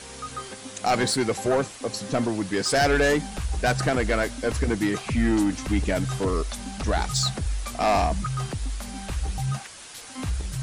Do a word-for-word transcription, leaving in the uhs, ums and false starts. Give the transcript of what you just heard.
Obviously, the fourth of September would be a Saturday. That's kind of gonna that's gonna be a huge weekend for drafts. Um,